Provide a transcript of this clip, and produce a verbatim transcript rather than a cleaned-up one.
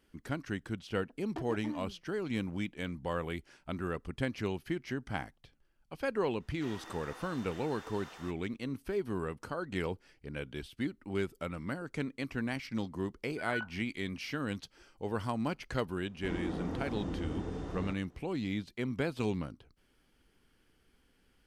The country could start importing Australian wheat and barley under a potential future pact. A federal appeals court affirmed a lower court's ruling in favor of Cargill in a dispute with an American international group, A I G Insurance, over how much coverage it is entitled to from an employee's embezzlement.